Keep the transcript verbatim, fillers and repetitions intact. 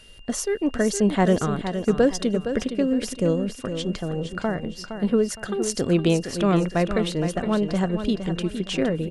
A certain person had an aunt who boasted of particular skill of fortune-telling with cards, and who was constantly being stormed by persons that wanted to have a peep into futurity.